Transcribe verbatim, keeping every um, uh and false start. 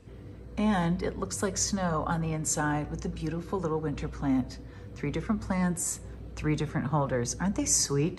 And it looks like snow on the inside with the beautiful little winter plant. Three different plants, three different holders. Aren't they sweet?